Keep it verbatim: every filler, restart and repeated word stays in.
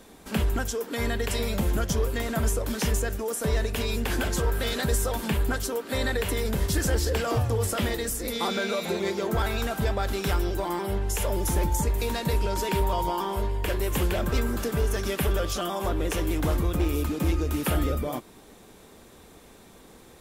Not choke me in the thing, not choke me in the something. She said, those are the king. Not choke me in the something, not choke me in the thing. She said she love those are medicine. I love the way you wind up your body and gone. So sexy in the clothes that you are on. Tell you full of beauty, me say you full of charm. I say you are goody, goody, goody from your bum.